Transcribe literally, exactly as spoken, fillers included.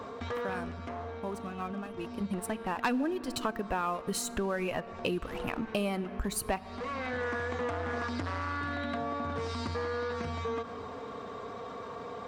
from what was going on in my week and things like that, I wanted to talk about the story of Abraham and perspective.